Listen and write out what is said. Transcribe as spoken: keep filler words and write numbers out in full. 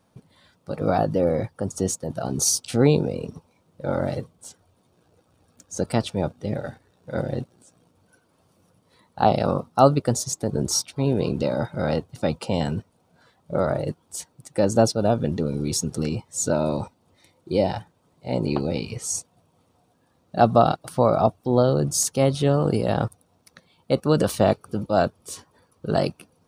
but rather consistent on streaming. All right. So catch me up there. All right. I am. I'll be consistent in streaming there. All right, if I can. All right, because that's what I've been doing recently. So, yeah. Anyways, about for upload schedule, yeah, it would affect, but like